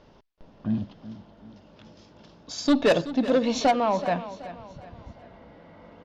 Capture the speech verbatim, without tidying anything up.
Супер, ты профессионалка.